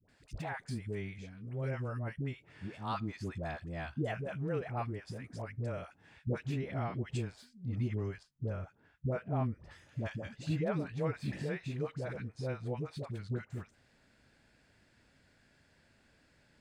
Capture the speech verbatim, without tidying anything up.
tax evasion, whatever it might be. Obviously that, yeah. Yeah, that really obvious things like duh. But she, uh, which is, in Hebrew is duh. But um, she doesn't, what does she say? She looks at it and says, well, this stuff is good for